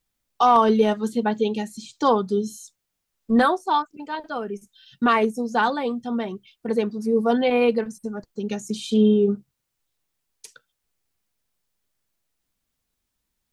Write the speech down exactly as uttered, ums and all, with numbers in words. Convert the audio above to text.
Olha, você vai ter que assistir todos. Não só os Vingadores, mas os além também. Por exemplo, Viúva Negra, você vai ter que assistir.